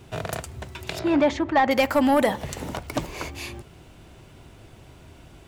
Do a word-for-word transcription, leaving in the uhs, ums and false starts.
Hier in der Schublade der Kommode.